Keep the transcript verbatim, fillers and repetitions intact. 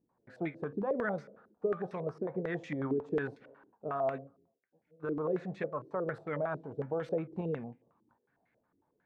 next week. So today we're going to focus on the second issue, which is uh, the relationship of servants to their masters. In verse eighteen,